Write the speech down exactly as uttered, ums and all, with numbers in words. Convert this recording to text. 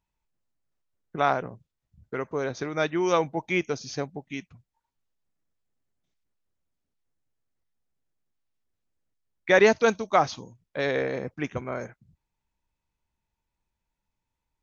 Claro, pero podría ser una ayuda un poquito, así sea un poquito. ¿Qué harías tú en tu caso? Eh, explícame, a ver.